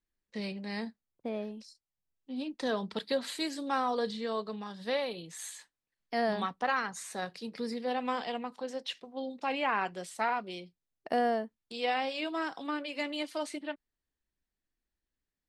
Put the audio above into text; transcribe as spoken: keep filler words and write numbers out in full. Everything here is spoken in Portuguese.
Tem, né? Tem. Então, porque eu fiz uma aula de yoga uma vez, Ah, numa praça, que inclusive era uma, era uma coisa tipo voluntariada, sabe? ah, E aí uma, uma amiga minha falou assim pra